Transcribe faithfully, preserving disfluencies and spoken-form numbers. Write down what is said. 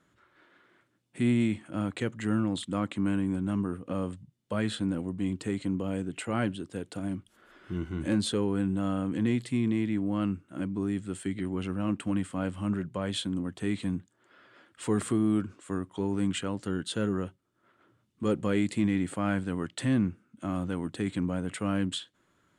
He uh, kept journals documenting the number of bison that were being taken by the tribes at that time. Mm-hmm. And so in uh, in eighteen eighty-one, I believe the figure was around twenty-five hundred bison were taken for food, for clothing, shelter, et cetera. But by eighteen eighty-five, there were ten uh, that were taken by the tribes.